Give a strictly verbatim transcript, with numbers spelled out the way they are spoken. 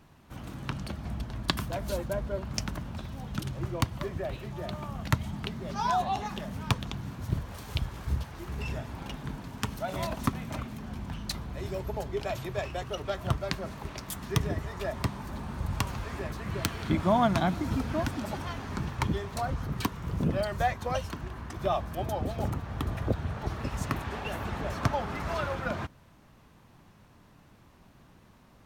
Back belly, back belly. There you go. Zigzag, zigzag. Zigzag, zigzag, zigzag. Right hand. There you go. Come on, get back, get back. Back pedal, back pedal, back pedal. Zigzag, zigzag. Zigzag, zigzag. Keep going. I think keep going. Again twice. There and back twice. Good job. One more, one more. Zigzag, zigzag. Come on, keep going over there.